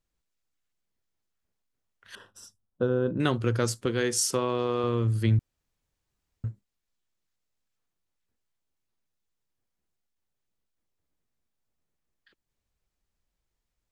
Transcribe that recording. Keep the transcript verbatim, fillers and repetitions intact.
Uh, não, por acaso paguei só vinte.